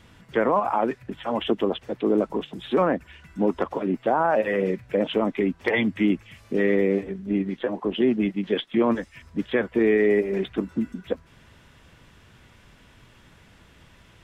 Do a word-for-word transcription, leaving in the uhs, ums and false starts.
però ha, diciamo, sotto l'aspetto della costruzione molta qualità, e penso anche ai tempi eh, di, diciamo così, di, di gestione di certe strutture.